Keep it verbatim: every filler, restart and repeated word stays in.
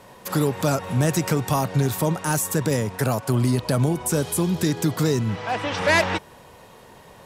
Die Gruppe Medical Partner vom S C B gratuliert der Mutze zum Titelgewinn. Es ist fertig.